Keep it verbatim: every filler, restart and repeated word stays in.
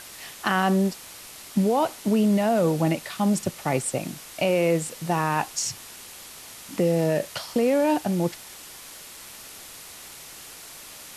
And what we know when it comes to pricing is that the clearer and more